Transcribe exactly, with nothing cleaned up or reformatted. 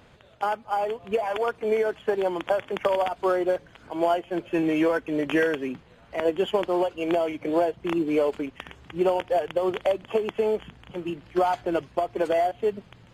Um, I, yeah, I work in New York City. I'm a pest control operator. I'm licensed in New York and New Jersey. And I just want to let you know you can rest easy, Opie. You don't, uh, those egg casings can be dropped in a bucket of acid,